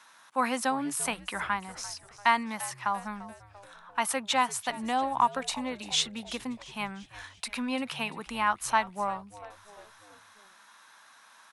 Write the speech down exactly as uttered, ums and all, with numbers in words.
For his own sake, Your Highness, and Miss Calhoun, I suggest that no opportunity should be given him to communicate with the outside world.